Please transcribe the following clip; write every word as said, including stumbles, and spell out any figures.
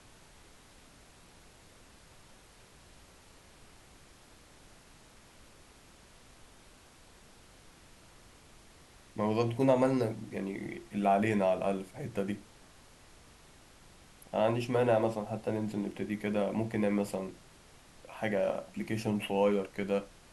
المفروض نكون عملنا يعني اللي علينا على الأقل في الحتة دي. ما عنديش مانع مثلا حتى ننزل نبتدي كده، ممكن نعمل مثلا حاجة ابلكيشن صغير كده